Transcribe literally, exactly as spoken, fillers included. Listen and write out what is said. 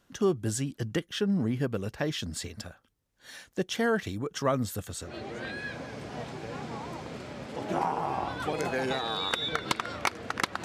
to a busy addiction rehabilitation centre. The charity which runs the facility